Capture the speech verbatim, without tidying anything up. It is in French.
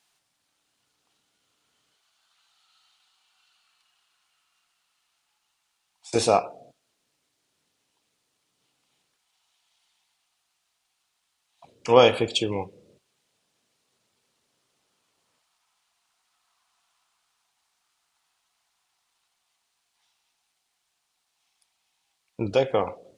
C'est ça. Ouais, effectivement. D'accord.